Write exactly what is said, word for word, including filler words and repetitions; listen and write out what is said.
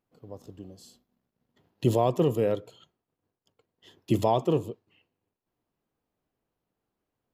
wat gedoen is. Die waterwerk, die water